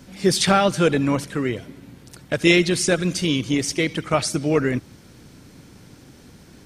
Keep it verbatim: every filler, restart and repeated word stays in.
His childhood in North Korea. At the age of seventeen, he escaped across the border